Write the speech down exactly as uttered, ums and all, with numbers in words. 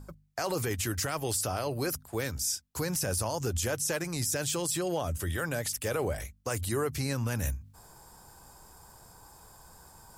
Elevate your travel style with Quince. Quince has all the jet-setting essentials you'll want for your next getaway, like European linen,